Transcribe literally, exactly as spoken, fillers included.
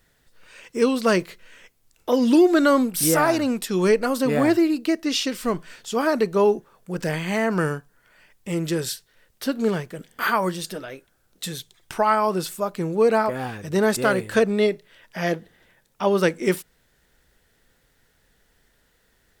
It was like aluminum yeah. siding to it. And I was like, yeah. where did he get this shit from? So I had to go with a hammer and just took me like an hour just to like just pry all this fucking wood out. God, and then I started yeah. cutting it. I had, I was like, if